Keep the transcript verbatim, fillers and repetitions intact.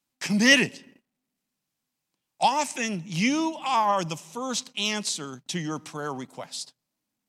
committed. Often you are the first answer to your prayer request.